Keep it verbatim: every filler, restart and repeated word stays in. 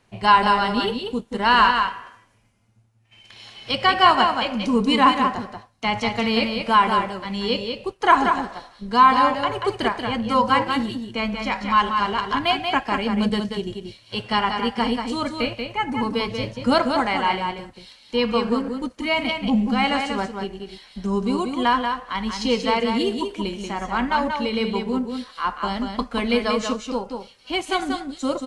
गाढव आणि कुत्रा. एका गावात एक धोबी राहत होता. त्याच्याकडे एक गाढव आणि एक कुत्रा होता. गाढव आणि कुत्रा या दोघांनीही त्यांच्या मालकाला अनेक प्रकारे मदत केली. एका रात्री काही चोरटे त्या धोब्याचे घर फोडायला आले होते. ते बघून कुत्र्याने भुंकायला सुरुवात केली. धोबी उठला आणि शेजारीही उठले. सर्वांना उठलेले बघून आपण पकडले जाऊ शकतो हे समजून चोर